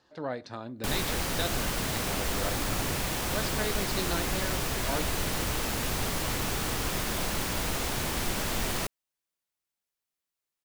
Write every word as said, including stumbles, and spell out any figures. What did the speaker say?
At the right time. The Matrix definitely came out at the right time. Wes Craven's New Nightmare? Are you...